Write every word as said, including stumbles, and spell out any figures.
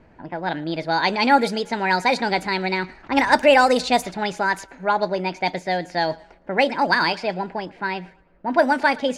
I got a lot of meat as well. I, I know there's meat somewhere else. I just don't got time right now. I'm going to upgrade all these chests to twenty slots, probably next episode. So, for right now... Oh, wow, I actually have one point five... one point one five K